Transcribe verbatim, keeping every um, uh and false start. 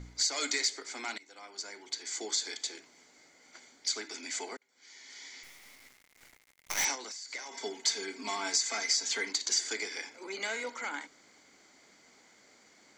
So desperate for money that I was able to force her to sleep with me for it. I held a scalpel to Maya's face. I threatened to disfigure her. We know you're crying.